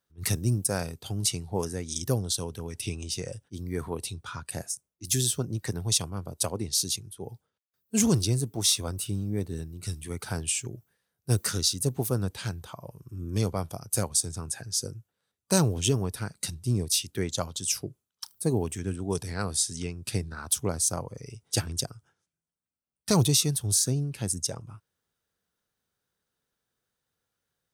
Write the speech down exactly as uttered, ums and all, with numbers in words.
你们肯定在通勤或者在移动的时候都会听一些音乐或者听 podcast， 也就是说你可能会想办法找点事情做。那如果你今天是不喜欢听音乐的人，你可能就会看书，那可惜这部分的探讨、嗯、没有办法在我身上产生，但我认为它肯定有其对照之处。这个我觉得如果等一下有时间可以拿出来稍微讲一讲，但我就先从声音开始讲吧。